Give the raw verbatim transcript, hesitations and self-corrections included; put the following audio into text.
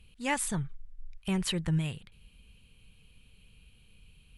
"Yes'm," answered the maid.